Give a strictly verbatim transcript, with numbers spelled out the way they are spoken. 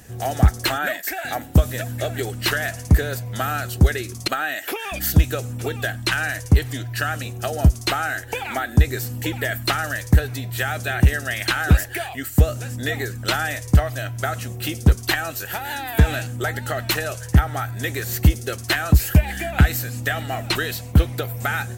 On my clients, I'm fucking up your trap, cause mine's where they buying. Sneak up with the iron, if you try me, oh I'm firing. My niggas keep that firing, cause these jobs out here ain't hiring. You fuck niggas lying, talking about you keep the pounds. Feeling like the cartel, how my niggas keep the pounds. Icing down my wrist, cooked the five,